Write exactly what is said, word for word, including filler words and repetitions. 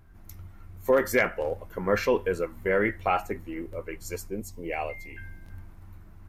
For example, a commercial is a very plastic view of existence reality.